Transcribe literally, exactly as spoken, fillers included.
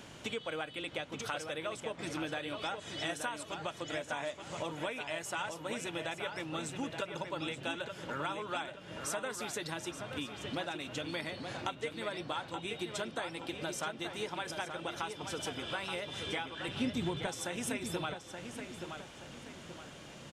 के परिवार के लिए क्या कुछ खास करेगा, उसको अपनी जिम्मेदारियों का एहसास खुद ब खुद रहता है और वही एहसास, वही जिम्मेदारी अपने मजबूत कंधों पर लेकर राहुल राय सदर सीट से झांसी की मैदानी जंग में है। अब देखने वाली बात होगी कि जनता इन्हें कितना साथ देती है। हमारे इस कार्यक्रम का खास मकसद सिर्फ इतना ही है कि आप अपने कीमती वोट का सही सही इस्तेमाल सही सही इस्तेमाल